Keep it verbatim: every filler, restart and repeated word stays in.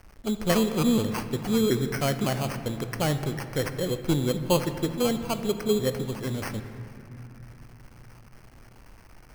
In plain English, the jury required my husband decline to express their opinion positively and publicly that he was innocent.